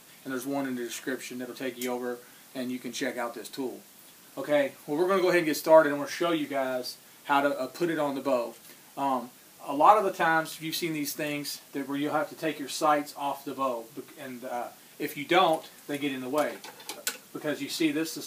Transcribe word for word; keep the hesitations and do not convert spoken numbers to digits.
and there's one in the description that'll take you over and you can check out this tool. Okay, well, we're going to go ahead and get started, and we'll show you guys how to uh, put it on the bow. Um, a lot of the times you've seen these things that where you'll have to take your sights off the bow, and uh, if you don't, they get in the way. Because you see this is